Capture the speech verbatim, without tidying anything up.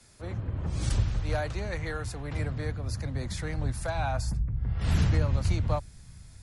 The idea here is that we need a vehicle that's going to be extremely fast to be able to keep up